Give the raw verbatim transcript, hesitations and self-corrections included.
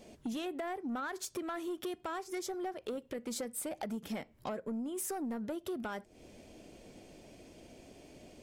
ये दर मार्च तिमाही के पाँच दशमलव एक प्रतिशत से अधिक है और उन्नीस सौ नब्बे के बाद